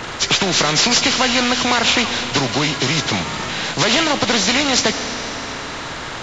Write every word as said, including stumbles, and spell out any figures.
что у французских военных маршей другой ритм. Военного подразделения стать